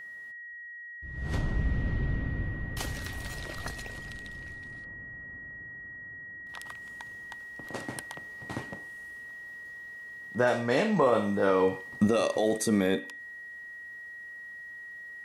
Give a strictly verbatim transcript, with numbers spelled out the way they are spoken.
That man bun, though. The ultimate